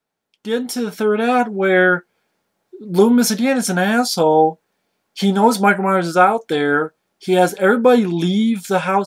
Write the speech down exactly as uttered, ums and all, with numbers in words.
get into the third act where Loomis again is an asshole. He knows Michael Myers is out there. He has everybody leave the house